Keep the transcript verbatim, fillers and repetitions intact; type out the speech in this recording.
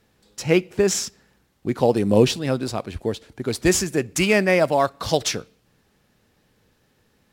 Take this, we call the emotionally healthy discipleship course, because this is the D N A of our culture.